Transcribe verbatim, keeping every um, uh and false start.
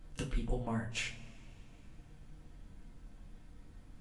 The People March.